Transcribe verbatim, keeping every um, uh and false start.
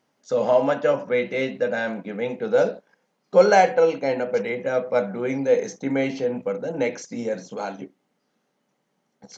So how much of weightage that I am giving to the collateral kind of a data for doing the estimation for the next year's value.